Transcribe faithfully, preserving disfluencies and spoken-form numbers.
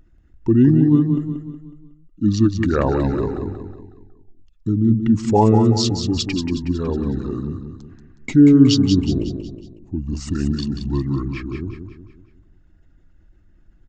But England is a Galliot, and in defiance of Mister Galliot, cares little for the things of literature.